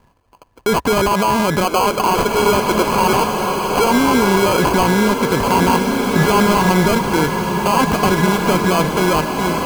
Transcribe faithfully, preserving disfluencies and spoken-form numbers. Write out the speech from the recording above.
اس کے علاوہ حیدرآباد عاطفیہ کتابخانہ، جامعہ ملیہ اسلامیہ کتابخانہ، جامعہ ہمدرد سے آٹھ عربی کا کلاس تیار کی۔